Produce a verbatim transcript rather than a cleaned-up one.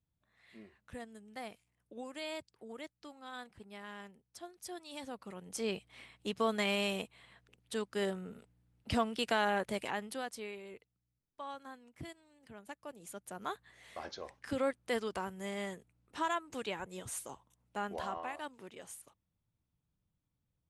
응. 그랬는데 오래 오랫동안 그냥 천천히 해서 그런지 이번에 조금 경기가 되게 안 좋아질 뻔한 큰 그런 사건이 있었잖아? 맞아. 그럴 때도 나는 파란불이 아니었어. 난 다 와, 빨간불이었어.